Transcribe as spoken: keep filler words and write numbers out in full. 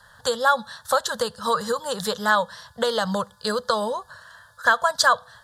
Tiến Long, Phó Chủ tịch Hội hữu nghị Việt Lào, đây là một yếu tố khá quan trọng